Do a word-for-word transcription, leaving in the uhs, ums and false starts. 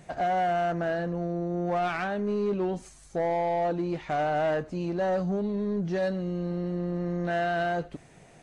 آمنوا وعملوا الصالحات لهم جنات